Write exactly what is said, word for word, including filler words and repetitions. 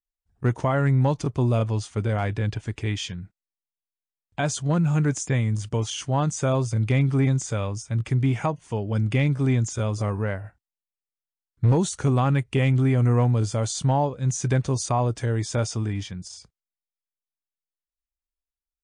requiring multiple levels for their identification. S one hundred stains both Schwann cells and ganglion cells and can be helpful when ganglion cells are rare. Most colonic ganglioneuromas are small incidental solitary sessile lesions.